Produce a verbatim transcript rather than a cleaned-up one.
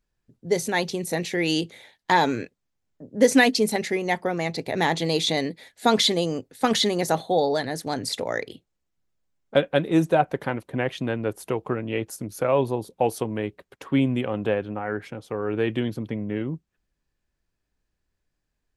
this nineteenth century um, this nineteenth century necromantic imagination functioning functioning as a whole and as one story. And, and is that the kind of connection then that Stoker and Yeats themselves also make between the undead and Irishness, or are they doing something new?